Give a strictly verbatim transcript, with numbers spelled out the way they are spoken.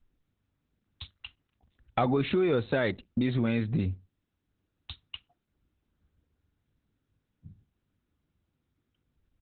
I go show your side this Wednesday.